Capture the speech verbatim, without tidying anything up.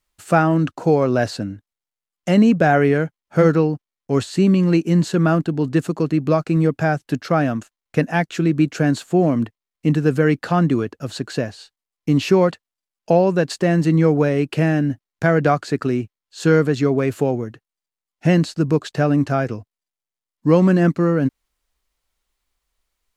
found core lesson. Any barrier, hurdle, or seemingly insurmountable difficulty blocking your path to triumph can actually be transformed into the very conduit of success. In short, all that stands in your way can, paradoxically, serve as your way forward. Hence the book's telling title. Roman Emperor and